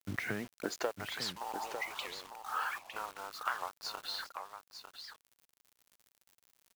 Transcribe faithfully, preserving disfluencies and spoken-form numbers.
Country. Establishing small villages known as Aransas. Aransas.